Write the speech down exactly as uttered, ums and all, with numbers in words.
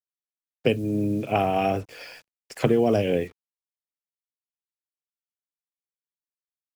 เป็น อ่า เขาเรียกว่าอะไรเอ่ย?